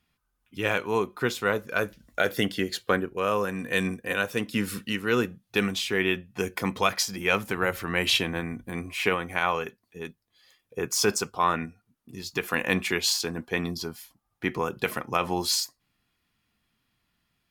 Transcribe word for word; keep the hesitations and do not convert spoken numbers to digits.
Yeah, well, Christopher, I, I I think you explained it well, and, and, and I think you've you've really demonstrated the complexity of the Reformation, and, and showing how it it it sits upon these different interests and opinions of people at different levels.